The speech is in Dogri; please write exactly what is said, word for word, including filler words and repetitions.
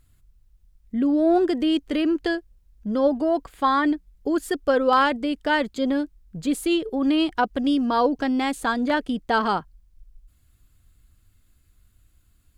लुओंग दी त्रीमत, नोगोक फान, उस परोआर दे घर च न जिसी उ'नें अपनी माऊ कन्नै सांझा कीता हा।